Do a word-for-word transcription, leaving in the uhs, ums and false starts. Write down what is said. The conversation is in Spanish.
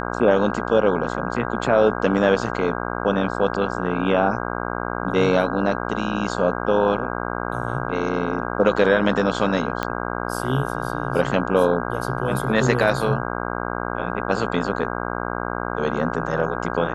Sí, algún tipo de regulación. Sí, he escuchado también a veces que ponen fotos de I A de Ujú, alguna actriz o actor, ujú. eh, pero que realmente no son ellos. Sí, sí, sí, Por sí. ejemplo, Ya se puede en, hacer en ese todo. caso, Ajá. en ese caso pienso que deberían tener algún tipo de